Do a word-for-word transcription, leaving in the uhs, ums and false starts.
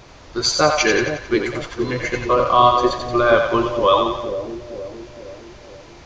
The statue, which was commissioned by artist Blair Buswell.